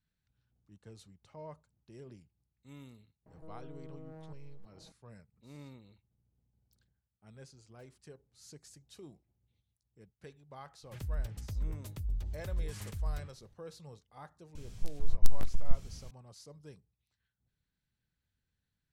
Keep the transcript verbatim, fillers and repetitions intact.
because we talk daily. Mm. Evaluate who you claim as friends. Mm. And this is life tip sixty-two. It piggybacks our friends. Mm. Enemy is defined as a person who is actively opposed or hostile to someone or something.